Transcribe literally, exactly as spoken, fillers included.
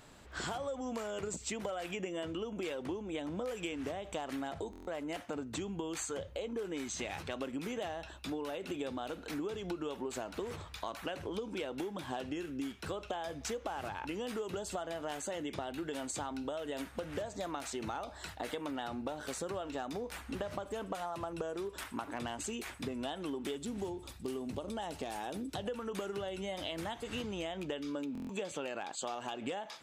Halo Boomers, jumpa lagi dengan Lumpia Boom yang melegenda karena ukurannya terjumbo se-Indonesia. Kabar gembira, mulai tiga Maret dua ribu dua puluh satu, outlet Lumpia Boom hadir di kota Jepara. Dengan dua belas varian rasa yang dipadu dengan sambal yang pedasnya maksimal, akan menambah keseruan kamu mendapatkan pengalaman baru makan nasi dengan lumpia jumbo. Belum pernah kan? Ada menu baru lainnya yang enak, kekinian, dan menggugah selera. Soal harga,